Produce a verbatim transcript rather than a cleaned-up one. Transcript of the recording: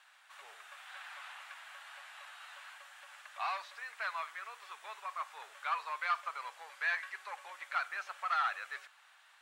Aos trinta e nove minutos, o gol do Botafogo. Carlos Alberto tabelou com o Berg, que tocou de cabeça para a área. Def...